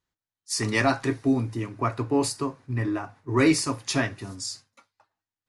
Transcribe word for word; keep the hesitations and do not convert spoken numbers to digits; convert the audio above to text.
Segnerà tre punti e un quarto posto nella Race of Champions.